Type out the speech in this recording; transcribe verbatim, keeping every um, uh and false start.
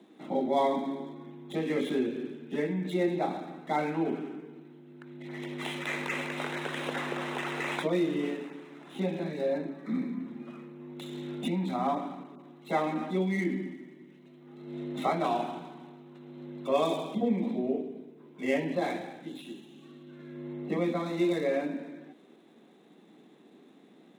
佛光，这就是人间的甘露。所以现代人经常将忧郁、烦恼和痛苦连在一起，因为当一个人